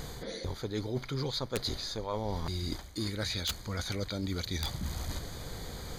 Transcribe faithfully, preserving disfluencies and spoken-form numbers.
On fait des groupes toujours sympathiques, c'est vraiment... Y, y gracias por hacerlo tan divertido.